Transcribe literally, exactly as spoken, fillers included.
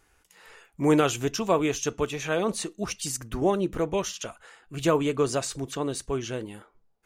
Młynarz wyczuwał jeszcze pocieszający uścisk dłoni proboszcza, widział jego zasmucone spojrzenie.